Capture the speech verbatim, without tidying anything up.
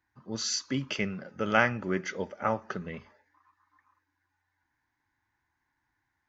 was speaking the language of alchemy.